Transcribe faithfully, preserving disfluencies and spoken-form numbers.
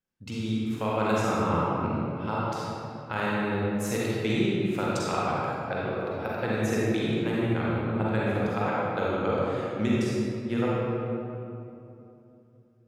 Die Frau Vanessa Marten hat einen ZB-Vertrag, also hat eine ZB eingegangen und hat einen Vertrag darüber mit ihrer